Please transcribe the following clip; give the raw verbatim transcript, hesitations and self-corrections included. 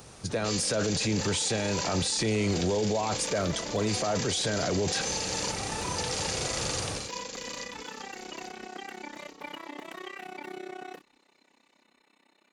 is down seventeen percent. I'm seeing Roblox down twenty-five percent. I will t-